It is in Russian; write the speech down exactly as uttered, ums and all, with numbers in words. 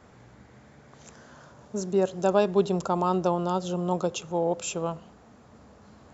сбер давай будем команда у нас же много чего общего